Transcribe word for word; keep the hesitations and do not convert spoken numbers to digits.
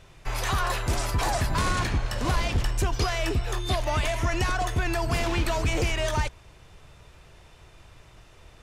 I, I like to play football. If Ronaldo finna win, we gon' get hit it like